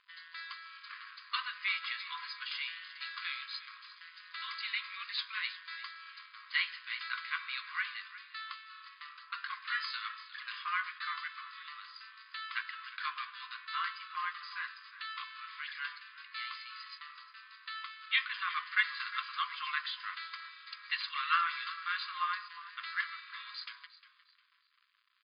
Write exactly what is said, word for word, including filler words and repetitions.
Other features on this machine includes multilingual display, database that can be upgraded, a compressor with a high recovery performance that can recover more than ninety-five percent of refrigerant in the A C system. You can have a printer as an optional extra. This will allow you to personalize and print reports